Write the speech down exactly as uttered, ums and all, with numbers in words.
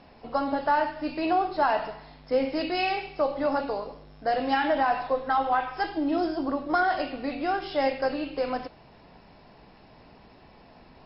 હુકમ થતા સીપીનો ચાર્જ જે સીપીએ સોંપ્યો હતો દરમિયાન રાજકોટના વોટ્સએપ ન્યૂઝ ગ્રુપમાં એક વિડીયો શેર કરી તેમજ